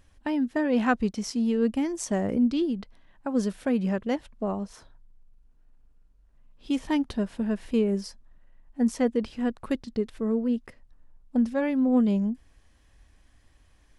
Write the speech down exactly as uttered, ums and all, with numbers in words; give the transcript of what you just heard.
"I am very happy to see you again, sir, indeed. I was afraid you had left Bath." He thanked her for her fears, and said that he had quitted it for a week, on the very morning